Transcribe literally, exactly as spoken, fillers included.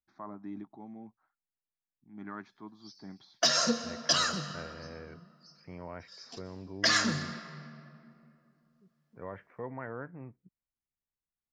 fala dele como o melhor de todos os tempos. É, cara, é, sim, eu acho que foi um dos... Eu acho que foi o maior